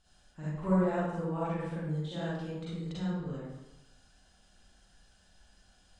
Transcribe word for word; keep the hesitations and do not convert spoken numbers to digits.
I poured out the water from the jug into the tumbler.